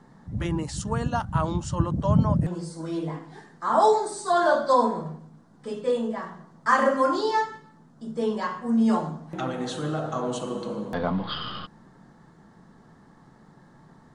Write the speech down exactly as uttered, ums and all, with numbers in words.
Venezuela a un solo tono. Venezuela a un solo tono, que tenga armonía y tenga unión. A Venezuela a un solo tono. Hagamos